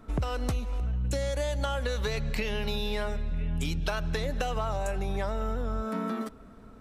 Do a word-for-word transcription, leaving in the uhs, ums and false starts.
तेरे नाल वेखणियां ईदां ते दवालियां।